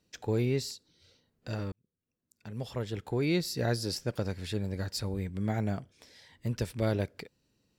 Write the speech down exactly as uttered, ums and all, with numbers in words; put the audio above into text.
كويس، آه المخرج الكويس يعزز ثقتك في الشيء اللي انت قاعد تسويه. بمعنى انت في بالك